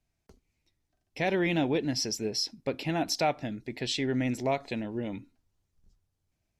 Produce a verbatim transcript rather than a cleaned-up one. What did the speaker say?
Katerina witnesses this, but cannot stop him because she remains locked in her room.